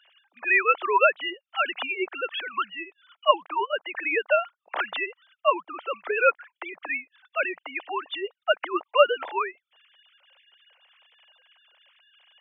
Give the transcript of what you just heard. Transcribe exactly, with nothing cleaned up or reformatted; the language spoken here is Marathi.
ग्रेव्हस रोगाचे आणखी एक लक्षण म्हणजे ऑटो अतिक्रियता, म्हणजे ऑटो संप्रेरक टी थ्री आणि टी फोर चे अतिउत्पादन होय.